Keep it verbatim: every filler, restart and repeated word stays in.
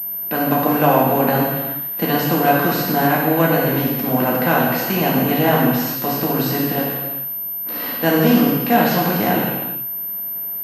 Men bakom lagården till den stora kustnära gården i vitmålad kalksten i Rems på Storsudret. Den vinkar som på hjälp.